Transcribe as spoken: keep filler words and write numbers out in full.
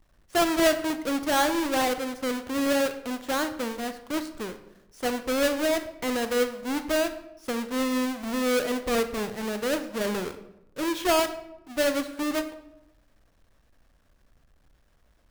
Some were put entirely white and some clear and transparent as crystal, some pale red and others deeper, some green, blue and purple and others yellow. In short, there was fruit of